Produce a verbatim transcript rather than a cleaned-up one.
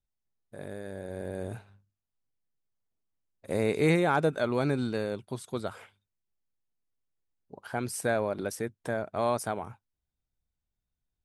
آه، آه، ايه هي عدد الوان ال- القوس قزح؟ خمسة ولا ستة؟ اه سبعة.